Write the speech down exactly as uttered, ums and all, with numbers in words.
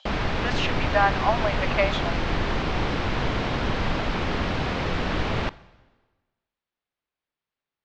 This should be done only occasionally.